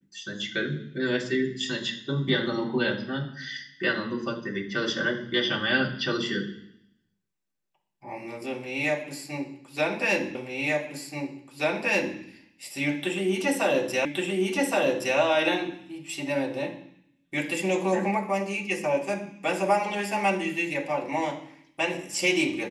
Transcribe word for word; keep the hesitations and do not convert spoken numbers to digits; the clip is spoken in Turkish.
yurt dışına çıkarım. Üniversite yurt dışına çıktım. Bir yandan okul hayatına, bir yandan da ufak tefek çalışarak yaşamaya çalışıyorum. Anladım. İyi yapmışsın. Güzel de. İyi yapmışsın. Güzel de. İşte yurt dışı iyi cesaret ya. Yurt dışı iyi cesaret ya. Ailen hiçbir şey demedi. Yurt dışında okul okumak bence iyi cesaret. Ve mesela ben bunu bilsem ben de yüzde yüz yapardım ama ben şey değil.